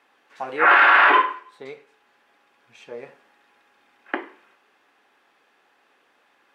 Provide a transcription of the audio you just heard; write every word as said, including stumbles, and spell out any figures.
audio. See? I'll show you.